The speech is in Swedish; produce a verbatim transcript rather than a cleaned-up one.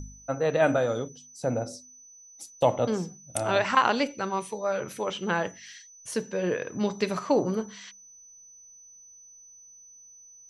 Det är det enda jag har gjort sedan dess. Startat. Mm. Ja, det är härligt när man får, får sån här supermotivation.